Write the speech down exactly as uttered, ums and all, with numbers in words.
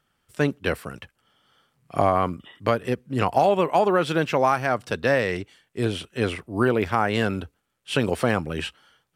think different. Um, but it, you know, all the all the residential I have today is is really high end single families.